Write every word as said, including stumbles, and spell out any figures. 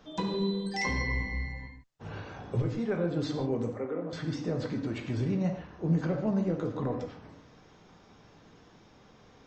В эфире «Радио Свобода», программа «С христианской точки зрения». У микрофона Яков Кротов.